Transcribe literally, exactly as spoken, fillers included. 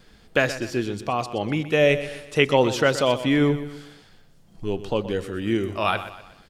best decisions possible on meet day, take all the stress off you. A little plug there for you. Oh, I